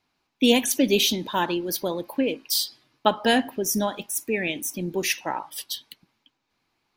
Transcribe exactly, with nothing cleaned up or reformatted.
The expedition party was well equipped, but Burke was not experienced in bushcraft.